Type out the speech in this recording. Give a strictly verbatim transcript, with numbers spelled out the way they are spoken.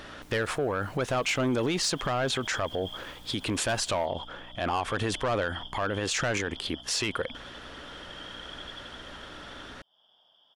Therefore, without showing the least surprise or trouble, he confessed all, and offered his brother part of his treasure to keep the secret.